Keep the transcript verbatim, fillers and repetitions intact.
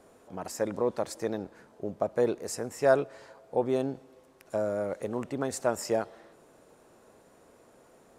Marcel Brothers tienen un papel esencial, o bien, eh, en última instancia,